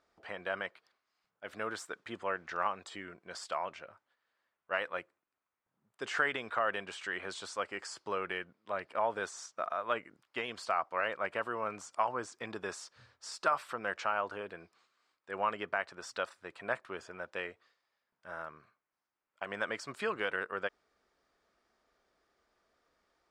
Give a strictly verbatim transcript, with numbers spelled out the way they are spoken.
pandemic, I've noticed that people are drawn to nostalgia, right? Like the trading card industry has just like exploded, like all this, uh, like GameStop, right? Like everyone's always into this stuff from their childhood, and they want to get back to the stuff that they connect with and that they, um, I mean, that makes them feel good, or, or that